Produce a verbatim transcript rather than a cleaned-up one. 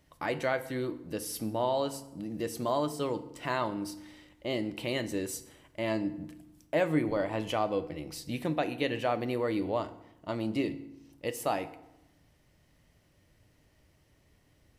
I drive through the smallest, the smallest little towns in Kansas, and everywhere has job openings. You can buy, you get a job anywhere you want. I mean, dude, it's like